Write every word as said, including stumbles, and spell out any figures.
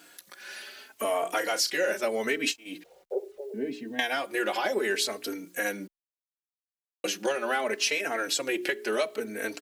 uh, I got scared. I thought, well, maybe she, maybe she ran out near the highway or something and was running around with a chain on her, and somebody picked her up and, and